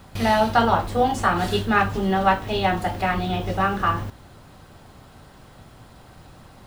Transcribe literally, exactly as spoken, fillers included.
แล้วตลอดช่วงสามอาทิตย์มาคุณนวัดพยายามจัดการยังไงไปบ้างคะ